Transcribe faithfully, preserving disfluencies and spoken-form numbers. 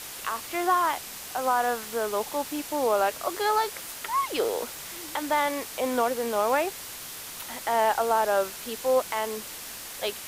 after that, a lot of the local people were like, okay, like, screw you. And then in northern Norway, uh, a lot of people and like